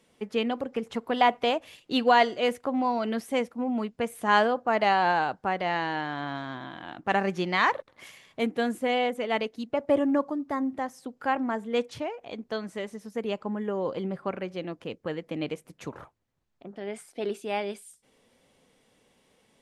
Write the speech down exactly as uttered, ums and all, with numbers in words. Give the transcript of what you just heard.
relleno porque el chocolate igual es como, no sé, es como muy pesado para, para, para rellenar. Entonces el arequipe, pero no con tanta azúcar, más leche. Entonces eso sería como lo, el mejor relleno que puede tener este churro. Entonces, felicidades.